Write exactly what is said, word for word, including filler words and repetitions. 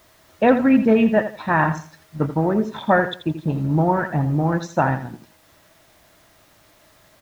Every day that passed, the boy's heart became more and more silent.